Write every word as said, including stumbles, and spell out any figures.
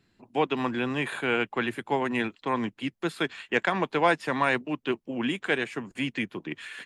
вводимо для них кваліфіковані електронні підписи. Яка мотивація має бути у лікаря, щоб війти туди?